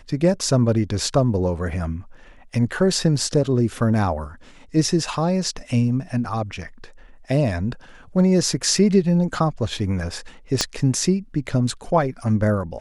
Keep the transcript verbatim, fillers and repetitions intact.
To get somebody to stumble over him and curse him steadily for an hour is his highest aim and object, and when he has succeeded in accomplishing this, his conceit becomes quite unbearable.